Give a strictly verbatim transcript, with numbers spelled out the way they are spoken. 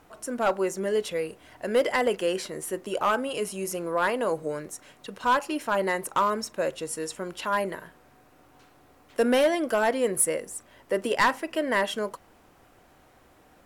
Zimbabwe's military amid allegations that the army is using rhino horns to partly finance arms purchases from China. The Mail and Guardian says that the African National